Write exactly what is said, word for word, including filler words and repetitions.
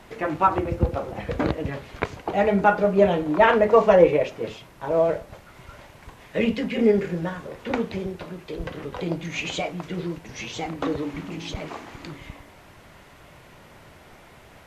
Que em parli més que ho parla. Ela em va troviando me cofa de gestes. Alors, elle était bien enrhumada. Tout le temps, tout le temps, tout le temps. Tu sais, toujours, tu sais, toujours, tu sais.